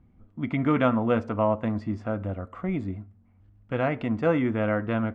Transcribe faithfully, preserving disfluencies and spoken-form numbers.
We can go down the list of all things he said that are crazy, but I can tell you that our Democrats